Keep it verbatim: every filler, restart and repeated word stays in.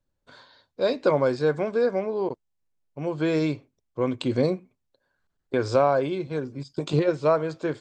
É, então, mas é, vamos ver, vamos, vamos ver aí pro ano que vem. Rezar aí, re- isso tem que rezar mesmo, ter